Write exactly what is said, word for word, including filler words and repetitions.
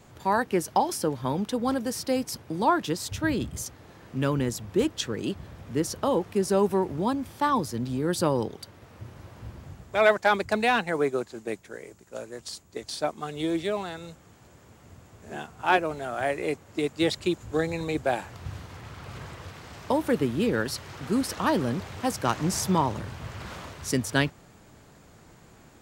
Park is also home to one of the state's largest trees. Known as Big Tree, this oak is over one thousand years old. Well, every time we come down here, we go to the Big Tree because it's it's something unusual, and you know, I don't know, I, it, it just keeps bringing me back. Over the years, Goose Island has gotten smaller. Since nineteen